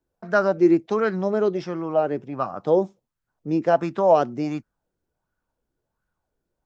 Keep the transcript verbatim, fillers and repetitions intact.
ha dato addirittura il numero di cellulare privato. Mi capitò addirittura